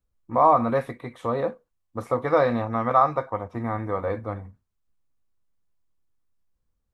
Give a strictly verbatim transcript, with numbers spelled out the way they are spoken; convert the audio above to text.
ما اه انا ليا في الكيك شويه. بس لو كده يعني هنعملها عندك ولا هتيجي عندي ولا ايه الدنيا؟